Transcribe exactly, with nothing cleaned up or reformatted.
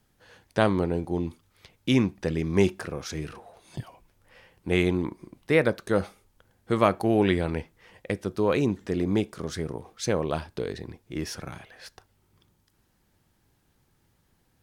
tämmöinen kuin Intelin mikrosiru. Joo. Niin tiedätkö, hyvä kuulijani, että tuo Intelin mikrosiru, se on lähtöisin Israelista.